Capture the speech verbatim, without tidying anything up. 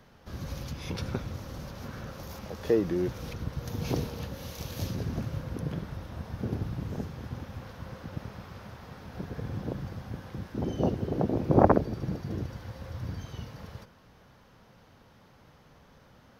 Okay, dude.